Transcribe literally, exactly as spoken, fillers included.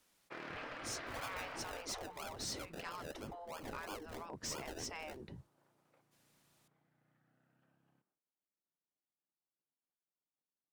Rides on his horse, who galloped forward over the rocks and sand.